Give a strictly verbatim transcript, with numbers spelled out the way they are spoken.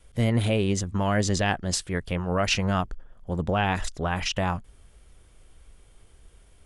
Thin haze of Mars's atmosphere came rushing up, while the blast lashed out.